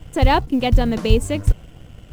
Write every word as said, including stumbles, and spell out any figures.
Set up and get done the basics.